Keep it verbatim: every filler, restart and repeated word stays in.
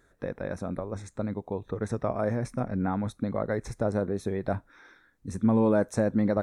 teitä ja se on tällaisesta niin kuin kulttuurisota-aiheesta. Että nämä on musta niin kuin aika itsestäänselviä syitä. Ja sitten mä luulen, että se, että minkä